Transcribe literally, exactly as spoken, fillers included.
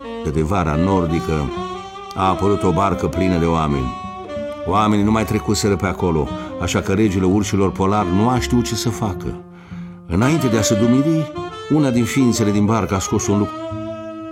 că de vara nordică a apărut o barcă plină de oameni. Oamenii nu mai trecuseră pe acolo, așa că regele urșilor polari nu a știut ce să facă. Înainte de a se dumiri, una din ființele din barcă a scos un lucru